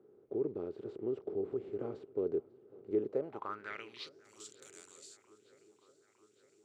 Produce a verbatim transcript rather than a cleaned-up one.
کوٚر بازرس منٛز خوفہٕ ہِراس پٲدٕ ییٚلہِ تٔمۍ دُکاندارو نِش